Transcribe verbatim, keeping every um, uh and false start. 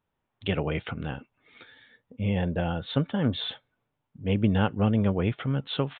get away from that. And uh, sometimes maybe not running away from it so